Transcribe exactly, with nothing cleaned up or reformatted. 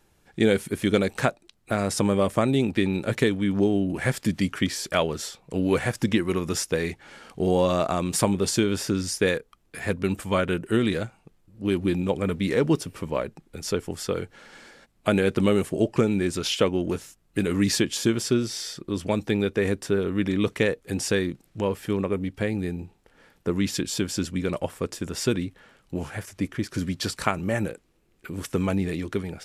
you know, if, if you're going to cut uh, some of our funding, then, okay, we will have to decrease hours, or we'll have to get rid of this day, or um, some of the services that had been provided earlier, where we're not going to be able to provide, and so forth. So I know at the moment for Auckland, there's a struggle with, you know, research services. It was one thing that they had to really look at and say, well, if you're not going to be paying, then the research services we're going to offer to the city will have to decrease because we just can't man it with the money that you're giving us.